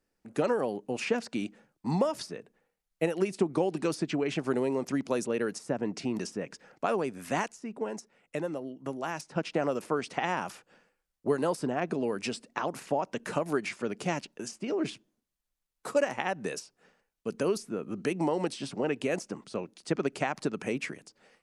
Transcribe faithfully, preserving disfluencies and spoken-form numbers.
Gunnar Olszewski muffs it, and it leads to a goal-to-go situation for New England three plays later at seventeen to six. By the way, that sequence, and then the, the last touchdown of the first half, where Nelson Agholor just outfought the coverage for the catch. The Steelers could have had this, but those the, the big moments just went against them. So tip of the cap to the Patriots.